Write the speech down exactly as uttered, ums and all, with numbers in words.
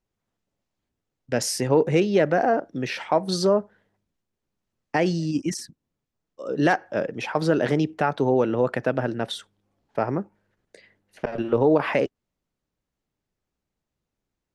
بس هو هي بقى مش حافظة اي اسم. لا مش حافظة الاغاني بتاعته هو اللي هو كتبها لنفسه، فاهمة؟ فاللي هو حق...